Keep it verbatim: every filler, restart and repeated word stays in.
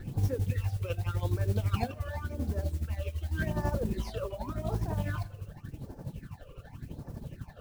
to this phenomenon that's making reality so real.